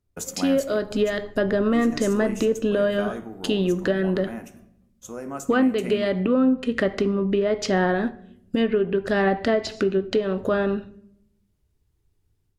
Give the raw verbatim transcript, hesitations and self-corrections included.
Tie ot yath pagamente madit loyo ki Uganda. Wande gaya duong ki katimu biashara merudu karatach pilutin kwan.